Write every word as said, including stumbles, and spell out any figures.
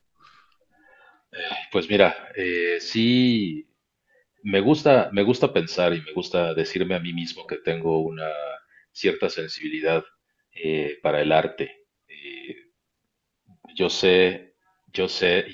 Pues mira, eh, sí, me gusta, me gusta pensar y me gusta decirme a mí mismo que tengo una cierta sensibilidad eh, para el arte. Eh, yo sé, yo sé